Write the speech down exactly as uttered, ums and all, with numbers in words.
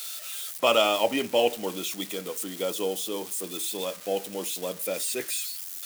But uh, I'll be in Baltimore this weekend for you guys also for the Celeb, Baltimore Celeb Fest six.